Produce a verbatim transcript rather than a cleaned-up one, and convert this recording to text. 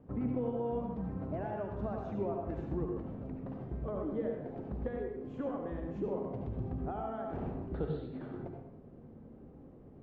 People, and I don't toss you off this roof. Oh, yeah. Okay, sure, man, sure. All right. Pussy.